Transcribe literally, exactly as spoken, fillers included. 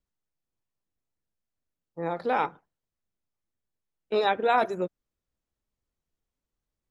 Ja, klar. Ja, klar, diese